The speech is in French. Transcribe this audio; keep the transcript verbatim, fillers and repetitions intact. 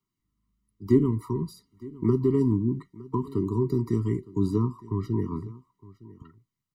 Dès l'enfance, Madeleine Woog porte un grand intérêt aux arts en général.